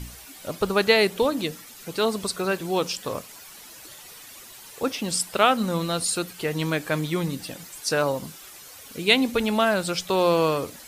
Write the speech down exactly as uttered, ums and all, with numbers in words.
подводя итоги, хотелось бы сказать вот что. Очень странный у нас все-таки аниме-комьюнити в целом. Я не понимаю, за что